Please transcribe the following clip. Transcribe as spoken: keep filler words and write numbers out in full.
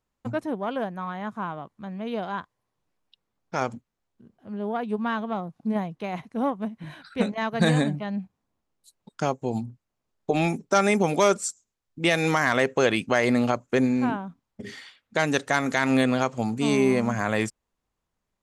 มันก็ถือว่าเหลือน้อยอะค่ะแบบมันไม่เยอะอะครับหรือว่าอายุมากก็แบบเหนื่อยแก่ก็แบบเปลี่ยนแนวกันเยอะเหมือนกันครับผมผมตอนนี้ผมก็เรียนมหาลัยเปิดอีกใบหนึ่งครับเป็นค่ะการจัดการการเงินครับผมอ๋อที่มหาลัย